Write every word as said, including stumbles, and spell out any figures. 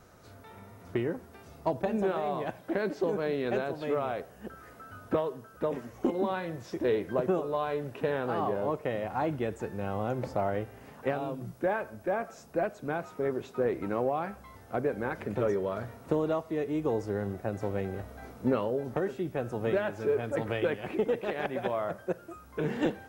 Beer? Oh, Pennsylvania. No, Pennsylvania, that's Pennsylvania. Right. The, the, the line state, like the line can, I guess. Oh, okay, I gets it now. I'm sorry. And um, that that's that's Matt's favorite state. You know why? I bet Matt can tell you why. Philadelphia Eagles are in Pennsylvania. No. Hershey, Pennsylvania is in it. Pennsylvania. The, the, the candy bar.